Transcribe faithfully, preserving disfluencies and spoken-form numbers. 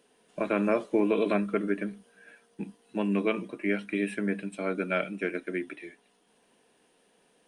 Онтонноох куулу ылан көрбүтүм, муннугун кутуйах киһи сүмиэтин саҕа гына дьөлө кэбийбит эбит